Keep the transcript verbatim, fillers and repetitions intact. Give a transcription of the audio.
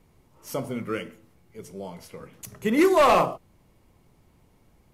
something to drink. It's a long story. Can you, uh...